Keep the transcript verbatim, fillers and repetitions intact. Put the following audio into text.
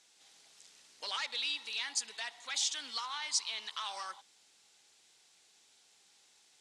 Well, I believe the answer to that question lies in our